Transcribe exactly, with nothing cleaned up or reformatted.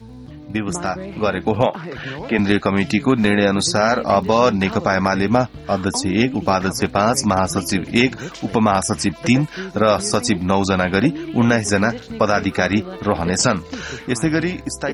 व्यवस्था गरेको हो। केन्द्रीय कमिटिको निर्णय अनुसार अब नेकपा एमालेमा अध्यक्ष एक, उपाध्यक्ष पाँच, महासचिव एक, उपमहासचिव तीन र सचिव नौ जना गरी उन्नाइस जना पदाधिकारी रहनेछन्। यसै गरी